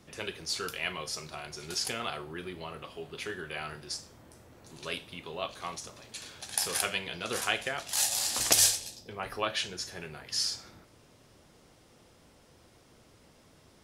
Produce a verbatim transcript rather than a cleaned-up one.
I tend to conserve ammo sometimes. In this gun, I really wanted to hold the trigger down and just light people up constantly. So having another high cap in my collection is kind of nice.